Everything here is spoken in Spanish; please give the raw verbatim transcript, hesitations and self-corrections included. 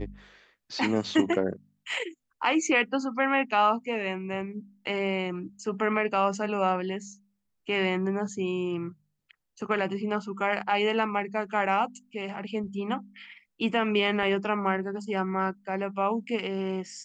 sin azúcar. Hay ciertos supermercados que venden, eh, supermercados saludables, que venden así chocolate sin azúcar. Hay de la marca Carat, que es argentino, y también hay otra marca que se llama Calapau, que es